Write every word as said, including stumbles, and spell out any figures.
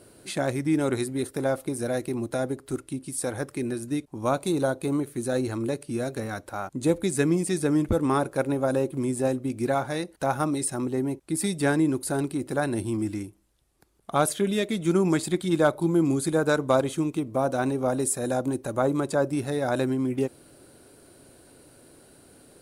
शाहिदीन और हिज़्बी इख्तिलाफ के ज़राए के मुताबिक तुर्की की सरहद के नज़दीक वाक़े इलाके में फ़िज़ाई हमला किया गया था, जबकि ज़मीन से ज़मीन पर मार करने वाला एक मिसाइल भी गिरा है। ताहम इस हमले में किसी जानी नुकसान की इतला नहीं मिली। ऑस्ट्रेलिया के जुनूब मशरकी इलाकों में मूसलाधार बारिशों के बाद आने वाले सैलाब ने तबाही मचा दी है। आलमी मीडिया